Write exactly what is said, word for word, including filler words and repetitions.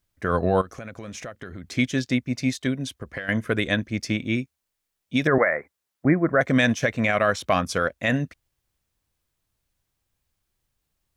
or clinical instructor who teaches D P T students preparing for the N P T E? Either way, we would recommend checking out our sponsor, N P T E.